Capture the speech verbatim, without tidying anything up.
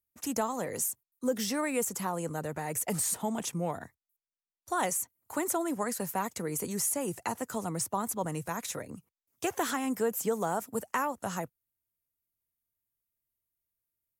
fifty dollars, luxurious Italian leather bags, and so much more. Plus, Quince only works with factories that use safe, ethical, and responsible manufacturing. Get the high-end goods you'll love without the high